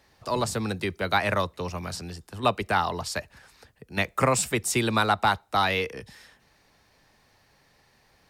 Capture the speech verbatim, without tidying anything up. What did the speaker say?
olla semmoinen tyyppi, joka erottuu somessa, niin sitten sulla pitää olla se, ne CrossFit-silmäläpät tai